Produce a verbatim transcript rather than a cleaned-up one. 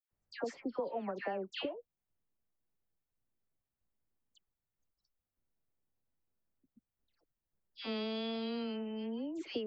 tóxico o mortal. ¿Qué? Mm, sí.